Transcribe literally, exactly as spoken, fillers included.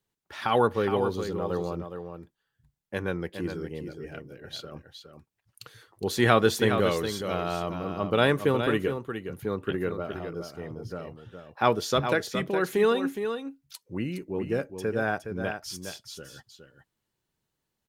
Power play Power goals play is another goals one. Is another one. And then the keys then of the, the game that we have there. Have so. there. So we'll see how this, see thing, how goes. this thing goes. Um, um, but I am feeling pretty good. Pretty good. I'm feeling pretty good about how this game will go. How the subtext people are feeling, we will get to that next, sir.